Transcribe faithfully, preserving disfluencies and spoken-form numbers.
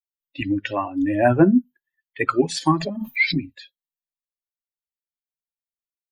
die Mutter Näherin, der Großvater Schmied.